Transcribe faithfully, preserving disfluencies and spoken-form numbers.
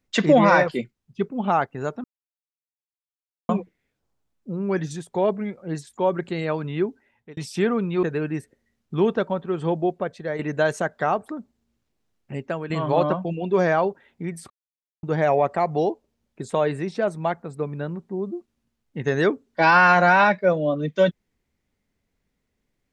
Tipo um hack. Tipo um hack, exatamente. Um, eles descobrem, eles descobrem quem é o Neo, eles tiram o Neo, entendeu? Eles lutam contra os robôs para tirar ele dessa cápsula. Então ele uhum. volta pro mundo real e descobre que o mundo real acabou, que só existe as máquinas dominando tudo, entendeu? Caraca, mano. Então